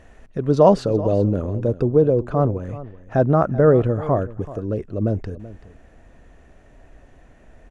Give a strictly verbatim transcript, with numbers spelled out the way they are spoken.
It was also well known that the widow Conway had not buried her heart with the late lamented.